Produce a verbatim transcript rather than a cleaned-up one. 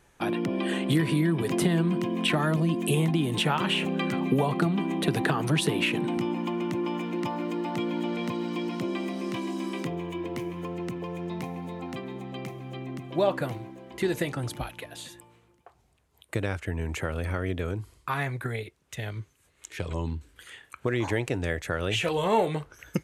You're here with Tim, Charlie, Andy, and Josh. Welcome to the conversation. Welcome to the Thinklings Podcast. Good afternoon, Charlie. How are you doing? I am great, Tim. Shalom. What are you drinking there, Charlie? Shalom.